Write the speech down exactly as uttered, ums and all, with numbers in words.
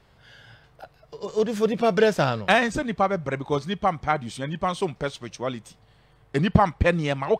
Odi for nipa bresa no. Eh, say nipa be bre because nipa mpa adusua, nipa so mpa spirituality. E nipa mpa ne ma wo